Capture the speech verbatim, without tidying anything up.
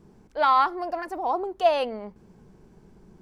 หรอมึงกำลังจะบอกว่ามึงเก่ง